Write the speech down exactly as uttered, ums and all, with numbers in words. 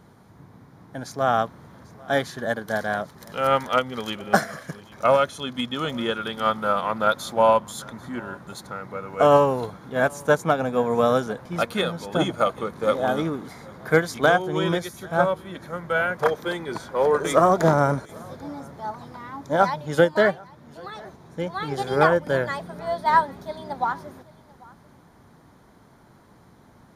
And a slob. I should edit that out. Um, I'm gonna leave it in. I'll actually be doing the editing on uh, on that slob's computer this time, by the way. Oh, yeah, that's that's not gonna go over well, is it? He's I can't believe how quick that yeah, went. Yeah, Curtis you left and he missed. You go away to get your half. coffee, you come back, the whole thing is already. It's all gone. Is it in his belly now? Yeah, Daddy, he's right there. You mind, See, you mind he's right that there. Knife of yours out and killing the washes.